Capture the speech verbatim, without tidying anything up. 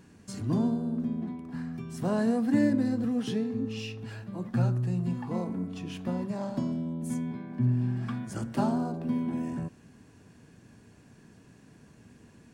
Тянул свое время, дружище, но как ты не хочешь понять, затапливает